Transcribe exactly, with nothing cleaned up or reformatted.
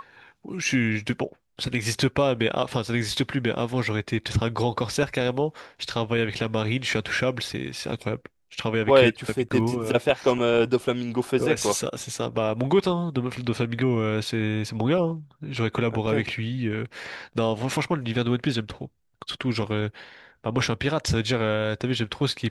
Je suis, bon, ça n'existe pas, mais ah, enfin, ça n'existe plus, mais avant, j'aurais été peut-être un grand corsaire carrément. Je travaille avec la marine, je suis intouchable, c'est c'est incroyable. Je travaille avec Ouais, les tu fais tes flamingos. petites euh, affaires comme euh, Doflamingo Ouais, faisait, c'est quoi. ça, c'est ça. Bah, mon goth, hein, de, de Flamingo, euh, c'est c'est mon gars, hein. J'aurais collaboré Ok. avec lui. euh. Non, fran- franchement, l'univers de One Piece, j'aime trop. Surtout, genre, euh, bah, moi, je suis un pirate, ça veut dire, euh, t'as vu, j'aime trop ce qui est